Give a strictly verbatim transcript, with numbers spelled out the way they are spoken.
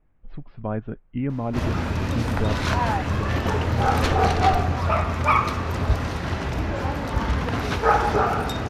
Zugsweise ehemalige